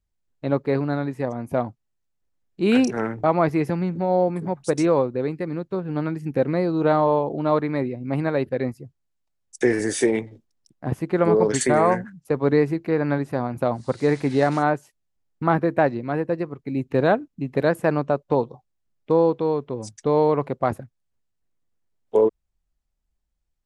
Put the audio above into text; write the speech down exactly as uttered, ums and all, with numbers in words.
en lo que es un análisis avanzado. Y Ajá. vamos a decir, ese mismo, mismo periodo de veinte minutos, un análisis intermedio dura o- una hora y media. Imagina la diferencia. Sí, sí, sí. Así que lo más Pues sí, complicado eh. se podría decir que es el análisis avanzado, porque es el que lleva más, más detalle, más detalle porque literal, literal se anota todo, todo, todo, todo, todo lo que pasa.